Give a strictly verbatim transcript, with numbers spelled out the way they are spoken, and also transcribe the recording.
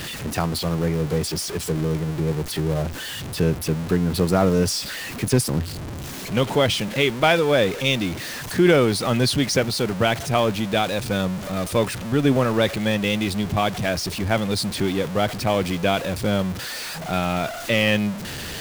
and Thomas on a regular basis if they're really going to be able to uh, to to bring themselves out of this consistently. No question. Hey, by the way, Andy, kudos on this week's episode of Bracketology dot f m. Uh, folks, really want to recommend Andy's new podcast if you haven't listened to it yet, Bracketology dot f m. Uh, and